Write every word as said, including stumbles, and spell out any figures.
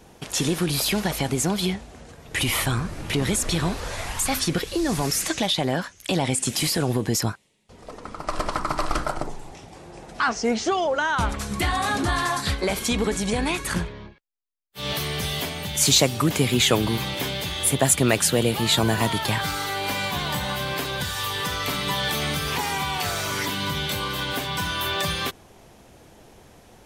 L'évolution va faire des envieux. Plus fin, plus respirant, sa fibre innovante stocke la chaleur et la restitue selon vos besoins. Ah, c'est chaud là! Damar, la fibre du bien-être. Si chaque goutte est riche en goût, c'est parce que Maxwell est riche en Arabica.